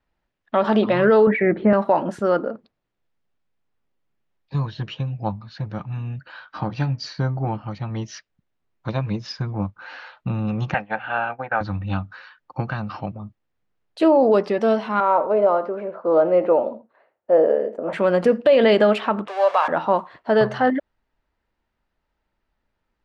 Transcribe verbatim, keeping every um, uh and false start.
然后它里边啊，肉是偏黄色的。肉是偏黄色的，嗯，好像吃过，好像没吃，好像没吃过。嗯，你感觉它味道怎么样？口感好吗？就我觉得它味道就是和那种，呃，怎么说呢，就贝类都差不多吧。然后它的它嗯